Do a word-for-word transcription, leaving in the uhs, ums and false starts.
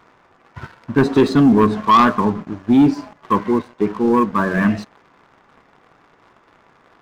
The station was part of Wee's proposed takeover by Ramsay.